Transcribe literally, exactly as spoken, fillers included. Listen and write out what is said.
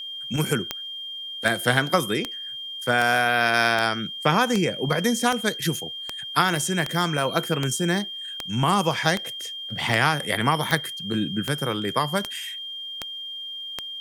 مو حلو. فهمت قصدي؟ ف... فهذه هي. وبعدين سالفة شوفوا أنا سنة كاملة وأكثر من سنة ما ضحكت بحياة، يعني ما ضحكت بالفترة اللي طافت